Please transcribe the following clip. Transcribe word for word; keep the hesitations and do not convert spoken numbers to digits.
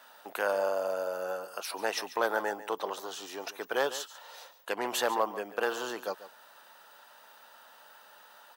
que assumeixo plenament totes les decisions que he pres, que a mi em semblen ben preses i que